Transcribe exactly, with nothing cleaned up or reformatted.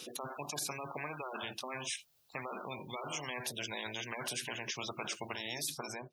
que está acontecendo na comunidade. Então, a gente tem vários métodos, né? Um dos métodos que a gente usa para descobrir isso, por exemplo,